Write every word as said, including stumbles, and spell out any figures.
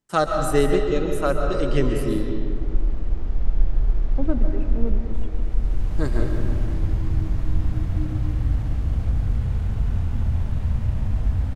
Saatli Zeybek, yarım saatli Ege müziği. Olabilir, olabilir. Hı hı.